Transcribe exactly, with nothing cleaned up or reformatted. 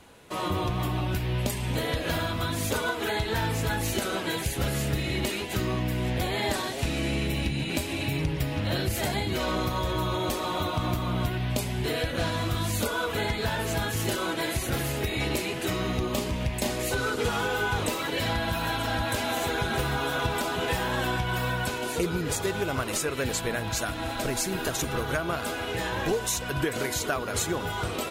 Derrama sobre las naciones su espíritu. He aquí el Señor. Derrama sobre las naciones su espíritu. Su gloria. El Ministerio El Amanecer de la Esperanza presenta su programa Voz de Restauración